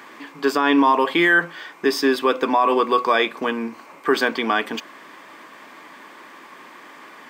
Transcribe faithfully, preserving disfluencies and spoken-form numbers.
design model here. This is what the model would look like when presenting my control.